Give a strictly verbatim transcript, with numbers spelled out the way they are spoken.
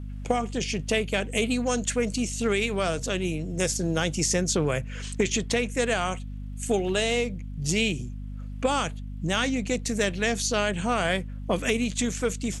Procter should take out eighty-one twenty-three. Well, it's only less than ninety cents away. It should take that out for leg D. But now you get to that left side high of eighty-two fifty-five.